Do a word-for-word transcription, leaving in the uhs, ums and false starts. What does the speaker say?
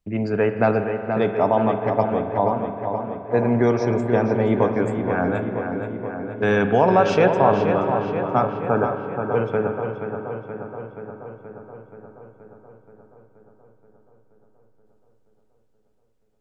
Bildiğimiz raidlerde sürekli adamlar tek atıyordu falan. Dedim görüşürüz, kendine iyi bakıyorsun yani. Ee, bu aralar şeye sardım ben. Ha, söyle, öyle söyle.